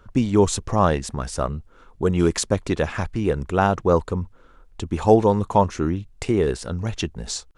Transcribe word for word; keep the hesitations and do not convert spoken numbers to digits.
be your surprise, my son, when you expected a happy and glad welcome, to behold on the contrary tears and wretchedness.